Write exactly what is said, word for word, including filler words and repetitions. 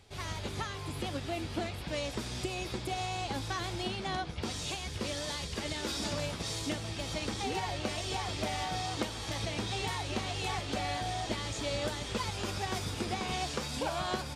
Had a time to sit with Winford Express. Today's the day I finally know what can't feel like. I know I'm on my way. No guessing. Yeah, yeah, yeah, yeah. No stressing. Yeah, yeah, yeah, yeah. That she was getting dressed today. Whoa.